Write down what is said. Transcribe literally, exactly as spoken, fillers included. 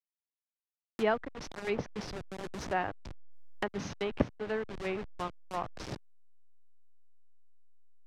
The alchemist erased the circle with the staff, and the snake slithered away among rocks.